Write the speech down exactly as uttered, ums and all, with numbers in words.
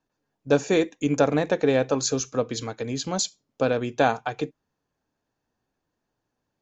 De fet, Internet ha creat els seus propis mecanismes per evitar aquest